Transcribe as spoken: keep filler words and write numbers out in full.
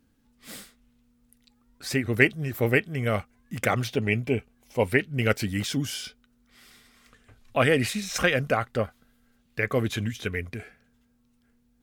Se forventninger i Gamle Testamente, forventninger til Jesus. Og her i de sidste tre andagter, der går vi til Nye Testamente.